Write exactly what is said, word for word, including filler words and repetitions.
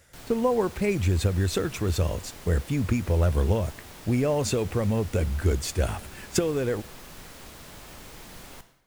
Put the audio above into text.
to lower pages of your search results where few people ever look. We also promote the good stuff so that it